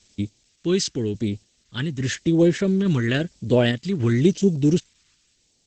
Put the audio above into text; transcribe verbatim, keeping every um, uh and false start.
पयस पळोवपी आनी दृश्टीवैषम्य म्हणल्यार दोळ्यांतली व्हडली चूक दुरुस्त